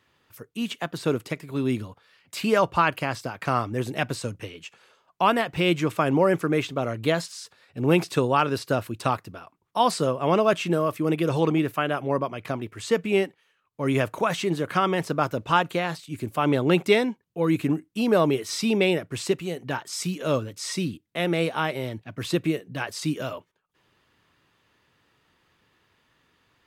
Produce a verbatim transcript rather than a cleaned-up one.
For each episode of Technically Legal, T L podcast dot com, there's an episode page. On that page, you'll find more information about our guests and links to a lot of the stuff we talked about. Also, I want to let you know if you want to get a hold of me to find out more about my company, Percipient, or you have questions or comments about the podcast, you can find me on LinkedIn, or you can email me at c main at percipient dot co. That's C M A I N at percipient dot co.